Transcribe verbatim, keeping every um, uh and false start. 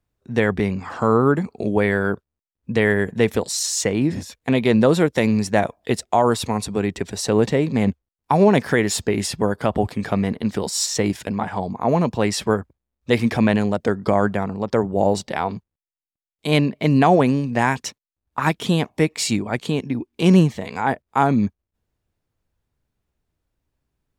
they're being heard, where they're they feel safe. And again, those are things that it's our responsibility to facilitate. Man, I want to create a space where a couple can come in and feel safe in my home. I want a place where they can come in and let their guard down or let their walls down. And and knowing that I can't fix you. I can't do anything. I, I'm